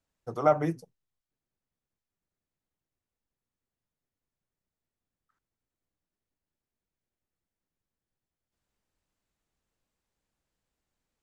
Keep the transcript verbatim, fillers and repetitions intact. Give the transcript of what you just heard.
¿Que tú la has visto?